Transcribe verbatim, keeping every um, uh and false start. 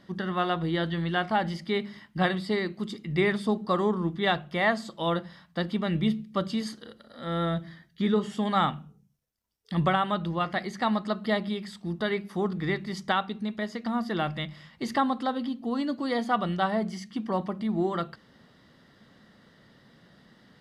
Scooter वाला भैया जो मिला था, जिसके घर से कुछ डेढ़ सौ करोड़ रुपया कैश और तकरीबन बीस पच्चीस किलो सोना बरामद हुआ था। इसका मतलब क्या है कि एक स्कूटर, एक फोर्थ ग्रेड स्टाफ इतने पैसे कहाँ से लाते हैं? इसका मतलब है कि कोई ना कोई ऐसा बंदा है जिसकी प्रॉपर्टी वो रख